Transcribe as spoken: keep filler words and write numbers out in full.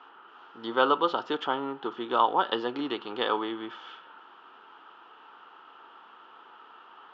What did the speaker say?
developers are still trying to figure out what exactly they can get away with